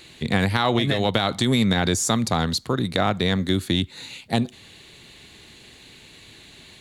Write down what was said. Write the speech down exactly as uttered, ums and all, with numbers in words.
And how we and then, go about doing that is sometimes pretty goddamn goofy. And